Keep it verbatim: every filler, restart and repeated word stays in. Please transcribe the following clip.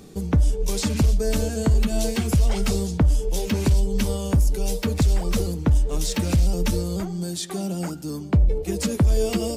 Başıma belaya saldım, olur olmaz kapı çaldım. Aşk aradım, meşk aradım, gerçek hayat